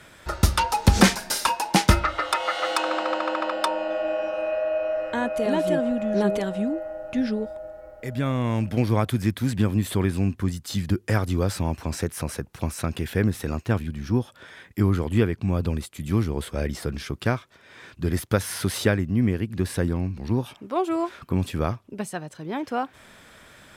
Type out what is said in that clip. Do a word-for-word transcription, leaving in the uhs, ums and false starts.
L'interview du, L'interview du jour. Eh bien, bonjour à toutes et tous, bienvenue sur les ondes positives de R D O A cent un virgule sept, cent sept virgule cinq F M, c'est l'interview du jour. Et aujourd'hui, avec moi dans les studios, je reçois Alison Chocard de l'espace social et numérique de Saillant. Bonjour. Bonjour. Comment tu vas ? Bah, ça va très bien, et toi ?